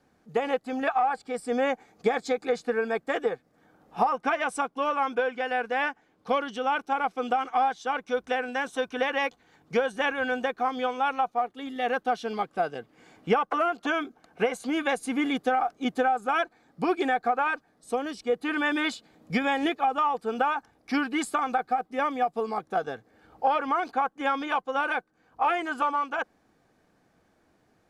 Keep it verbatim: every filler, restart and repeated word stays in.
denetimli ağaç kesimi gerçekleştirilmektedir. Halka yasaklı olan bölgelerde korucular tarafından ağaçlar köklerinden sökülerek gözler önünde kamyonlarla farklı illere taşınmaktadır. Yapılan tüm resmi ve sivil itira itirazlar bugüne kadar sonuç getirmemiş, güvenlik adı altında Kürdistan'da katliam yapılmaktadır. Orman katliamı yapılarak aynı zamanda